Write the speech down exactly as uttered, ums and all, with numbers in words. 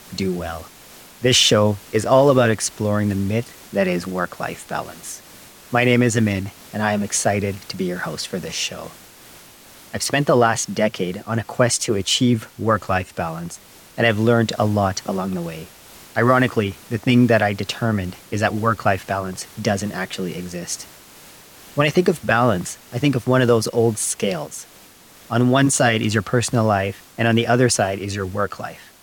do well. This show is all about exploring the myth that is work-life balance. My name is Amin, and I am excited to be your host for this show. I've spent the last decade on a quest to achieve work-life balance, and I've learned a lot along the way. Ironically, the thing that I determined is that work-life balance doesn't actually exist. When I think of balance, I think of one of those old scales. On one side is your personal life, and on the other side is your work life.